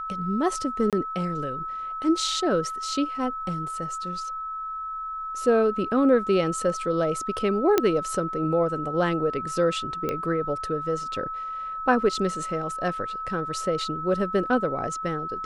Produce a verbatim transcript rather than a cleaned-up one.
It must have been an heirloom and shows that she had ancestors. So the owner of the ancestral lace became worthy of something more than the languid exertion to be agreeable to a visitor, by which Missus Hale's effort at conversation would have been otherwise bounded.